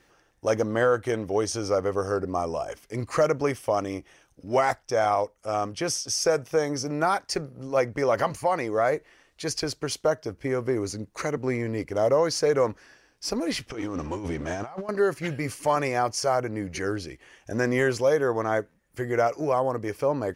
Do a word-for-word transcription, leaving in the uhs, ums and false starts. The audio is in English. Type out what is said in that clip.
like American voices I've ever heard in my life. Incredibly funny, whacked out, um, just said things, and not to like be like, I'm funny, right? Just his perspective, P O V, was incredibly unique. And I'd always say to him, somebody should put you in a movie, man. I wonder if you'd be funny outside of New Jersey. And then years later, when I figured out, ooh, I want to be a filmmaker,